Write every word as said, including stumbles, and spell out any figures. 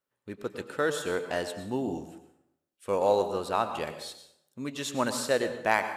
We put the cursor as move for all of those objects, and we just want to set it back